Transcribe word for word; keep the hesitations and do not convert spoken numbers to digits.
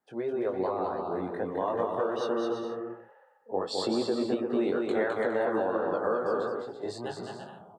It's really alive, where you can love a person, or see them deeply, or care for them, or the earth is not.